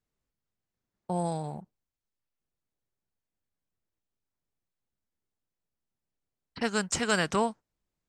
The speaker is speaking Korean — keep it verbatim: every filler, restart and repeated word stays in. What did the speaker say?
어, 최근, 최근에도?